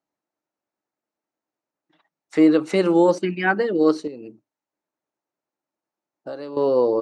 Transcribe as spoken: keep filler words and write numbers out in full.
फिर फिर वो सीन याद है वो सीन? अरे वो